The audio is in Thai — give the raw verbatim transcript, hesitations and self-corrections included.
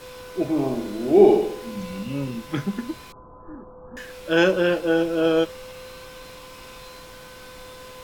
โอ้โหเออเออเออเออ